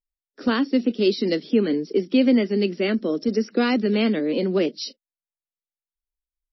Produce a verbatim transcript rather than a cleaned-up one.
Classification of humans is given as an example to describe the manner in which